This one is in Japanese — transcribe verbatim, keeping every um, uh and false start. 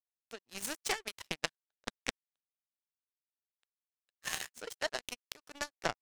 伊豆茶みたいな。そしたら結局なんか、